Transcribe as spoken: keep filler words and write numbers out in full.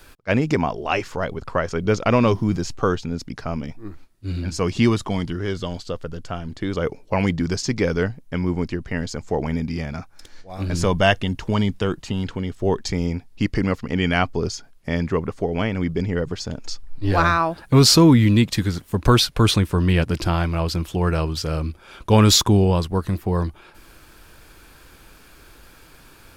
I need to get my life right with Christ. Like, does I don't know who this person is becoming. Mm-hmm. And so he was going through his own stuff at the time too. He's like, why don't we do this together and move with your parents in Fort Wayne, Indiana? Wow. Mm-hmm. And so back in twenty thirteen, twenty fourteen, he picked me up from Indianapolis and drove to Fort Wayne, and we've been here ever since. Yeah. Wow. It was so unique too, because for pers- personally for me at the time when I was in Florida, I was um, going to school, I was working for